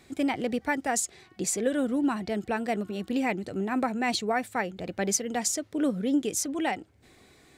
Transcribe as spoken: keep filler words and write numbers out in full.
internet lebih pantas di seluruh rumah dan pelanggan mempunyai pilihan untuk menambah mesh Wi-Fi daripada serendah sepuluh ringgit sebulan.